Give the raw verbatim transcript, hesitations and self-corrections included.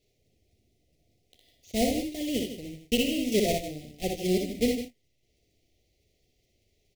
Салам алейкум. Переведи родному. Один.